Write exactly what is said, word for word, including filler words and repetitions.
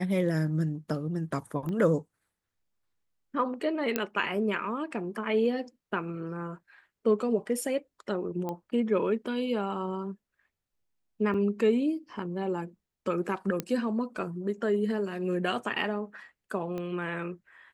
hay là mình tự mình tập vẫn được? Không, cái này là tạ nhỏ cầm tay á, tầm uh, tôi có một cái set từ một ký rưỡi tới uh, năm ký, thành ra là tự tập được chứ không có cần pê tê hay là người đỡ tạ đâu. Còn mà